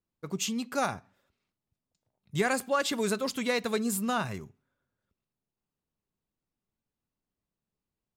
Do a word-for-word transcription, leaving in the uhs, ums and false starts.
как ученика. Я расплачиваю за то, что я этого не знаю.